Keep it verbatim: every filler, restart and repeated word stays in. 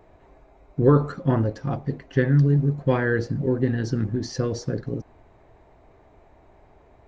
Work on the topic generally requires an organism whose cell cycle is